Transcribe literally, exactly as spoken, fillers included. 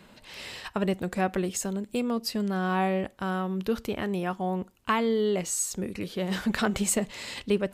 Aber nicht nur körperlich, sondern emotional, ähm, durch die Ernährung, alles Mögliche kann diese Leber